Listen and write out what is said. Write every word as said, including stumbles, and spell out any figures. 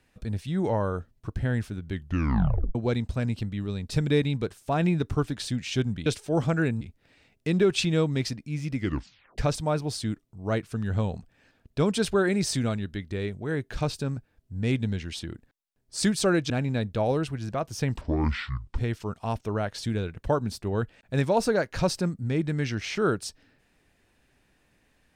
And if you are preparing for the big day, wedding planning can be really intimidating, but finding the perfect suit shouldn't be. Just four hundred dollars. Indochino makes it easy to get a customizable suit right from your home. Don't just wear any suit on your big day. Wear a custom made-to-measure suit. Suits start at ninety-nine dollars, which is about the same price you pay for an off-the-rack suit at a department store. And they've also got custom made-to-measure shirts.